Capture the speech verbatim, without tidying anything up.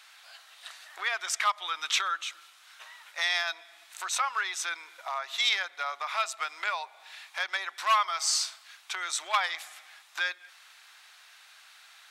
We had this couple in the church, and for some reason, uh, he had, uh, the husband, Milt, had made a promise to his wife that